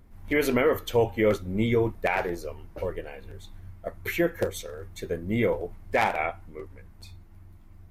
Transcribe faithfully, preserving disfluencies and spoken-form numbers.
He was a member of Tokyo's Neo-Dadaism organizers, a precursor to the Neo-Dada movement.